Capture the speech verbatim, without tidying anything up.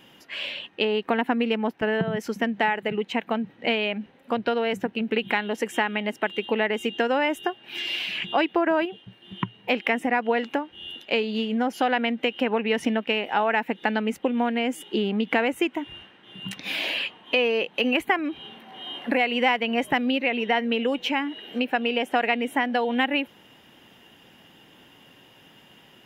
Eh, con la familia hemos tratado de sustentar, de luchar con, eh, con todo esto que implican los exámenes particulares y todo esto. Hoy por hoy el cáncer ha vuelto eh, y no solamente que volvió, sino que ahora afectando mis pulmones y mi cabecita. Eh, en esta realidad, en esta mi realidad, mi lucha, mi familia está organizando una rifa